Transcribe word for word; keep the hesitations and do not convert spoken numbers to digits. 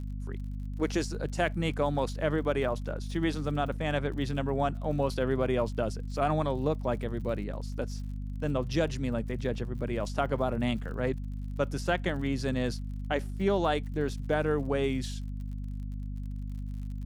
freak, which is a technique almost everybody else does. Two reasons I'm not a fan of it. Reason number one, almost everybody else does it. So I don't want to look like everybody else. That's then they'll judge me like they judge everybody else. Talk about an anchor, right? But the second reason is I feel like there's better ways